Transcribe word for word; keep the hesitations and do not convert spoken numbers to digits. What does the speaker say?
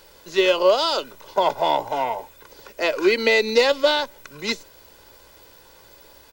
The rug? uh, we may never be